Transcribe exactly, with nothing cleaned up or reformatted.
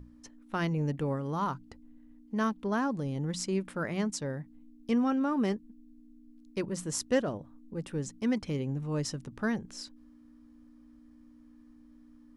Finding the door locked, knocked loudly and received for answer, in one moment, it was the spittle, which was imitating the voice of the prince.